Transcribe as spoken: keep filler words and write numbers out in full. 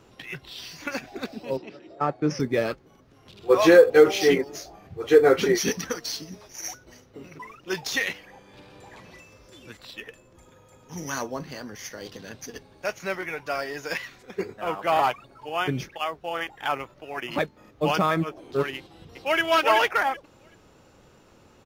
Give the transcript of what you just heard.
bitch. Oh, not this again. Legit no cheats. Legit no cheats. Legit no cheats. Legit. Legit. Oh wow, one hammer strike and that's it. That's never gonna die, is it? No. Oh god. One flower point out of forty. I, one time. forty. forty-one, holy crap!